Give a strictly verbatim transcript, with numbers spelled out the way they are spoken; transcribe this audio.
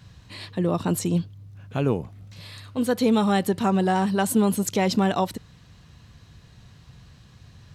Hallo auch an Sie. Hallo. Unser Thema heute, Pamela, lassen wir uns uns gleich mal auf